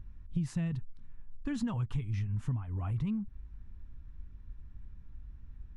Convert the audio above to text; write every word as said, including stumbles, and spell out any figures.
He said, "There's no occasion for my writing."